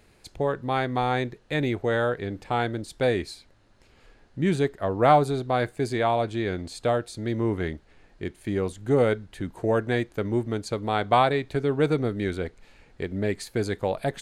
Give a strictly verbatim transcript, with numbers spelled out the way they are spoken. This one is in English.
transport my mind anywhere in time and space. Music arouses my physiology and starts me moving. It feels good to coordinate the movements of my body to the rhythm of music. It makes physical exercise